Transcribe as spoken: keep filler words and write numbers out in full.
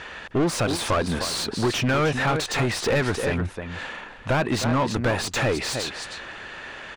All-satisfiedness, which knoweth how to taste everything, that is not the best taste.